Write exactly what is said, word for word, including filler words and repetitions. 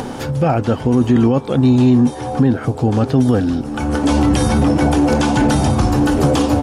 بعد خروج الوطنيين من حكومة الظل.